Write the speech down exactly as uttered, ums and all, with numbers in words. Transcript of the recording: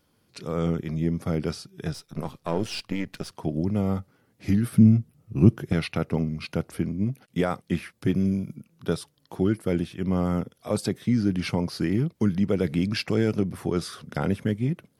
äh, in jedem Fall, dass es noch aussteht, dass Corona-Hilfen, Rückerstattungen stattfinden. Ja, ich bin das Kult, weil ich immer aus der Krise die Chance sehe und lieber dagegen steuere, bevor es gar nicht mehr geht.